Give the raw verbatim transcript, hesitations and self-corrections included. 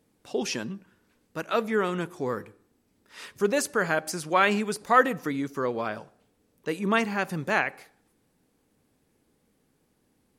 compulsion, but of your own accord. For this perhaps is why he was parted for you for a while, that you might have him back,